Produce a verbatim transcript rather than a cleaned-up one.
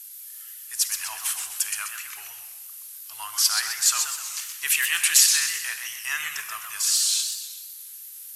it's been helpful to have people alongside. And so if you're interested, at the end of this